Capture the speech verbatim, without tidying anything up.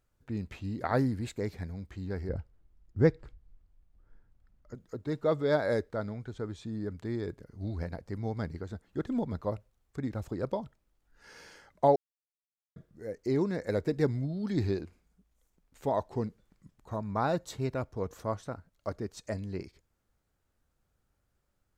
blive en pige. Ej, vi skal ikke have nogen piger her. Væk. Og, og det kan godt være, at der er nogen, der så vil sige, jamen det, uh, nej, det må man ikke. Og så, jo, det må man godt, fordi der er fri abort. Og evne, eller den der mulighed for at kunne komme meget tættere på et foster og dets anlæg,